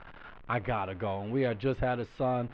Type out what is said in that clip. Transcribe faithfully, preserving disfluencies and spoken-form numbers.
I gotta go. And we had just had a son